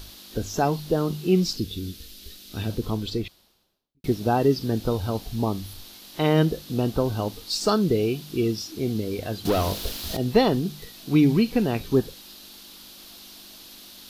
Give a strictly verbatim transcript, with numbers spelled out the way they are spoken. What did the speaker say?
the Southdown Institute, I had the conversation because that is Mental Health Month, and Mental Health Sunday is in May as well. And then we reconnect with